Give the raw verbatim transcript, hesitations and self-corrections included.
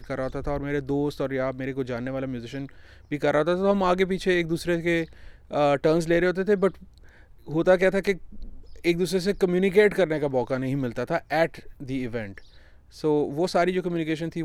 कर रहा था, और मेरे दोस्त और या मेरे को जानने वाला म्यूजिशियन भी कर रहा था, तो हम आगे पीछे एक दूसरे के टर्न्स ले रहे होते थे। बट होता क्या था कि एक दूसरे से कम्युनिकेट करने का मौका नहीं मिलता था एट द इवेंट। सो वो सारी जो कम्युनिकेशन थी